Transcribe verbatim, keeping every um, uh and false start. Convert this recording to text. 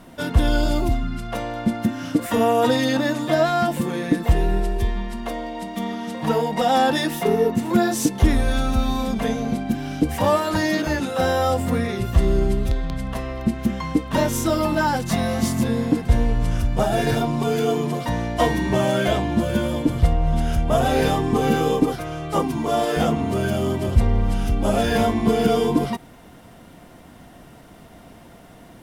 Falling in love with you. Nobody would rescue me. Falling in love with you. That's all I just do. My yama yama, oh my yama yama. My yama yama, oh my yama yama. My yama yama.